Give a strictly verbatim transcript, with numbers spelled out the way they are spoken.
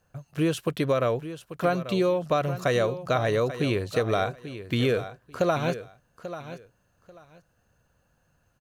बृहस्पतिबाराव क्रान्तीय बारहुंखायाव गाहायाव फैयो जेब्ला बेयो खोलाहा